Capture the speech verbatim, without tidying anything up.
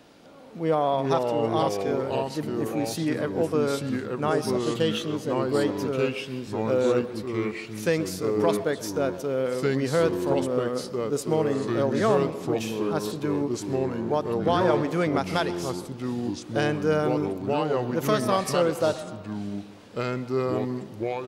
We are, we have to ask, uh, ask if, uh, if we ask see all the see nice all the applications and nice great, applications uh, uh, great uh, things, uh, prospects that uh, things, we heard from uh, this morning uh, early on, which uh, has to do this morning what, why are we doing mathematics? Has to do and um, what, why are we the first answer is that and, um, why